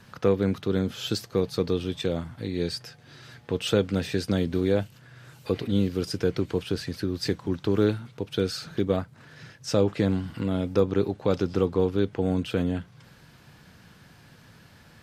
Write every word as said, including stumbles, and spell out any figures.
w którym wszystko, co do życia jest potrzebne, się znajduje. Od uniwersytetu poprzez instytucje kultury, poprzez chyba całkiem dobry układ drogowy, połączenie